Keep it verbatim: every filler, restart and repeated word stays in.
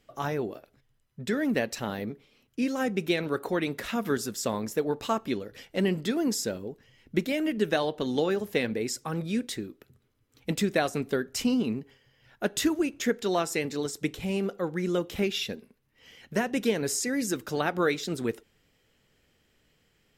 Iowa. During that time, Eli began recording covers of songs that were popular, and in doing so, began to develop a loyal fan base on YouTube. In two thousand thirteen, a two-week trip to Los Angeles became a relocation. That began a series of collaborations with